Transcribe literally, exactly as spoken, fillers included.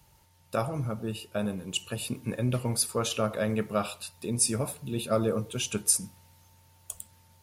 Darum habe ich einen entsprechenden Änderungsvorschlag eingebracht, den Sie hoffentlich alle unterstützen.